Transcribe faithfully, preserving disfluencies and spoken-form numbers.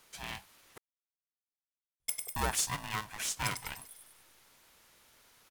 There's any understanding.